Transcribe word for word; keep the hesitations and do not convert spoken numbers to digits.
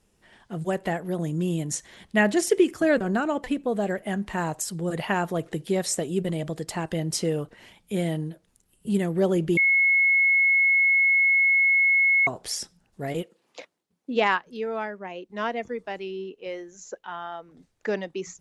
of what that really means. Now, just to be clear, though, not all people that are empaths would have like the gifts that you've been able to tap into in, you know, really being helps, right? Yeah, you are right. Not everybody is um, going to be